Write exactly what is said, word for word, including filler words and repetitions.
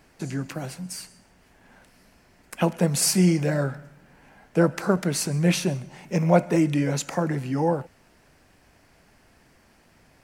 of your presence. Help them see their, their purpose and mission in what they do as part of your